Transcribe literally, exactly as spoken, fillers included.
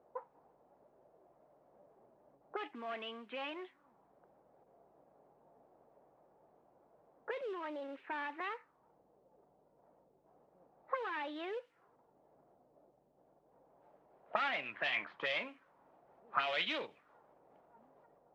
Good morning, Jane. Good morning, Father. How are you? Fine, thanks, Jane. How are you?